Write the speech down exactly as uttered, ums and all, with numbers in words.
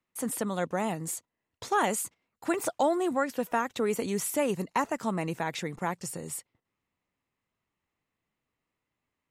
and similar brands. Plus, Quince only works with factories that use safe and ethical manufacturing practices.